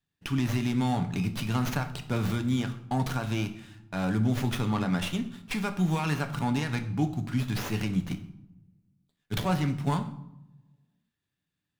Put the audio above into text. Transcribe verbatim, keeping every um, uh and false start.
tous les éléments, les petits grains de sable qui peuvent venir entraver euh, le bon fonctionnement de la machine, tu vas pouvoir les appréhender avec beaucoup plus de sérénité. Le troisième point,